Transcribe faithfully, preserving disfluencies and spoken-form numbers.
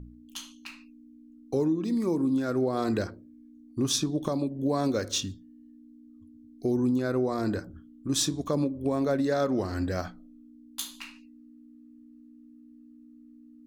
Olulimi olunyarwanda lusibuka mu ggwanga ki? Olunyarwanda lusibuka mu ggwanga lya Rwanda.